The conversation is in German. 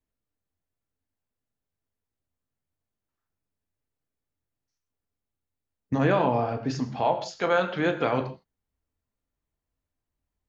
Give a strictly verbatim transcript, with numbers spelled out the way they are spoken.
Naja, äh, bis ein Papst gewählt wird, dauert